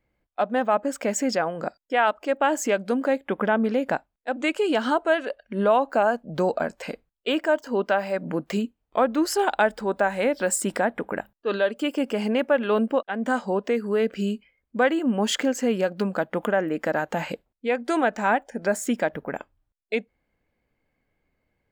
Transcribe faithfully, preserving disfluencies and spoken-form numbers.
अब मैं वापस कैसे जाऊंगा? क्या आपके पास यकदुम का एक टुकड़ा मिलेगा? अब देखिए, यहाँ पर लौ का दो अर्थ है। एक अर्थ होता है बुद्धि और दूसरा अर्थ होता है रस्सी का टुकड़ा। तो लड़के के कहने पर लोनपो अंधा होते हुए भी बड़ी मुश्किल से यकदुम का टुकड़ा लेकर आता है। यकदुम अर्थात रस्सी का टुकड़ा।